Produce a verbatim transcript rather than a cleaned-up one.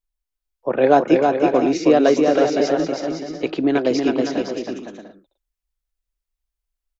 Horregatik, polizia laster hasi zen ekimena gaizki ikusten.